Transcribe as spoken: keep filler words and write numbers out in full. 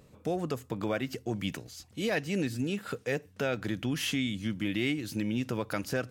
поводов поговорить о Битлз. И один из них – это грядущий юбилей знаменитого концерта